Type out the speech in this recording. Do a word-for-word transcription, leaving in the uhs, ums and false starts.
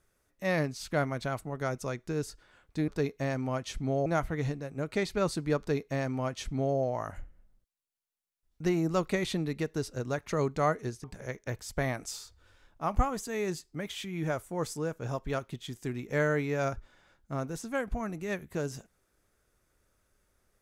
And subscribe to my channel for more guides like this, do update and much more. Don't forget to hit that notification bell so be update and much more. The location to get this electro dart is the Expanse. I'll probably say is make sure you have force lift. It'll help you out, get you through the area. Uh, this is very important to get because